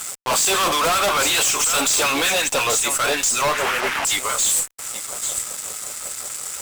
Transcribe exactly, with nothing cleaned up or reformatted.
La seva durada varia substancialment entre les diferents drogues addictives.